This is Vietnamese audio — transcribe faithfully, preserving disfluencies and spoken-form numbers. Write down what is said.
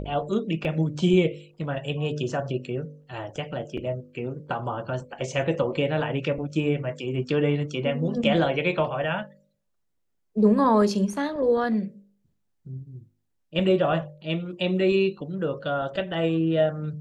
ao ước đi Campuchia. Nhưng mà em nghe chị xong chị kiểu à chắc là chị đang kiểu tò mò coi tại sao cái tụi kia nó lại đi Campuchia mà chị thì chưa đi, nên chị đang muốn trả lời cho cái câu hỏi đó. Đúng rồi, chính xác luôn. Ừ. Em đi rồi, em em đi cũng được ờ, cách đây